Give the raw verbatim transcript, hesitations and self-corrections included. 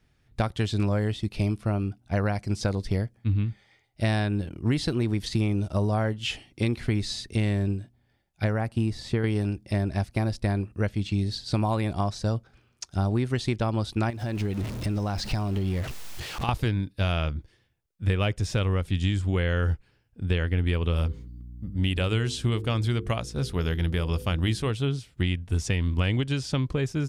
doctors and lawyers who came from Iraq and settled here. Mm-hmm. And recently we've seen a large increase in Iraqi, Syrian, and Afghanistan refugees, Somalian also. Uh, we've received almost nine hundred in the last calendar year. Often uh, they like to settle refugees where they're going to be able to meet others who have gone through the process, where they're going to be able to find resources, read the same languages some places.